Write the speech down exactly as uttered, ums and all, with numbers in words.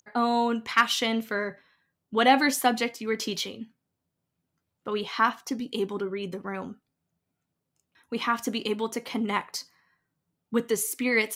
own passion for whatever subject you were teaching. But we have to be able to read the room. We have to be able to connect with the spirits